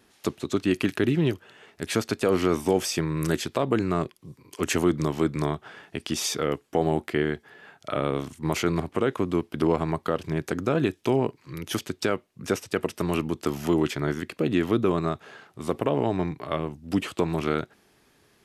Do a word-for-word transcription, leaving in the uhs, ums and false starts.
Тобто тут є кілька рівнів. Якщо стаття вже зовсім нечитабельна, очевидно видно якісь помилки машинного перекладу, підлога Маккартні і так далі, то цю стаття, ця стаття просто може бути вилучена з Вікіпедії, видалена за правилами, будь-хто може